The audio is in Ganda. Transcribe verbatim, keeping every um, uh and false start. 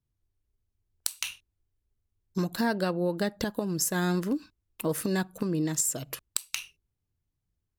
mukaaga bw'ogattako musanvu ofuna kkumi na ssatu.